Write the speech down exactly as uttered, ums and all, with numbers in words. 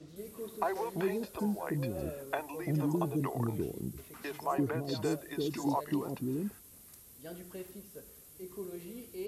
I will paint them white and leave them unadorned. If my bedstead is too opulent, vient du préfixe écologie et